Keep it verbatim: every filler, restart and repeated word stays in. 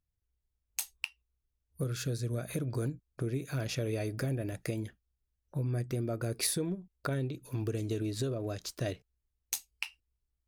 Orushozi rwa Elgon ruri aha nsharo ya Uganda na Kenya omu matemba ga Kisumu kandi omu burengyerwa izooba bwa Kitale.